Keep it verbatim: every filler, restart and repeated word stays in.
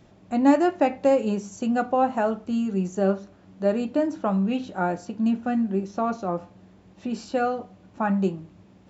Another factor is Singapore healthy reserves the returns from which are significant source of fiscal funding